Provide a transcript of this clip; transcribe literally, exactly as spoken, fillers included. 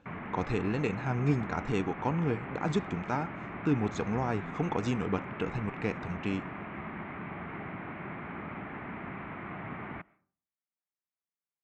Có thể lên đến hàng nghìn cá thể của con người đã giúp chúng ta từ một giống loài không có gì nổi bật trở thành một kẻ thống trị.